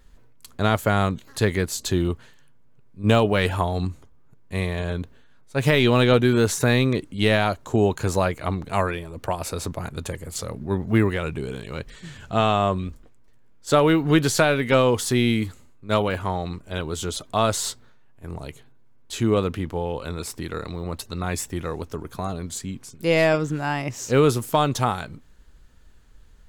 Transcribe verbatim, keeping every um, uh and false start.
and I found tickets to No Way Home, and it's like, hey, you want to go do this thing? Yeah, cool, because like I'm already in the process of buying the tickets, so we're, we were gonna do it anyway. Um, so we we decided to go see No Way Home, and it was just us and like two other people in this theater, and we went to the nice theater with the reclining seats. Yeah, it was nice. It was a fun time.